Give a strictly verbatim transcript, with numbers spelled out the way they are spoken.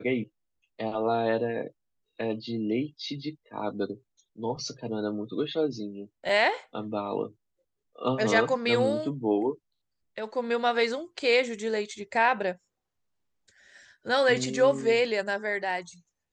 comprei, ela era é, de leite de cabra. Nossa, cara, era muito gostosinha É? a bala. Eu já Aham, comi era um. muito boa. Eu comi uma vez um queijo de leite de cabra. Não, leite de Hum, ovelha, na verdade.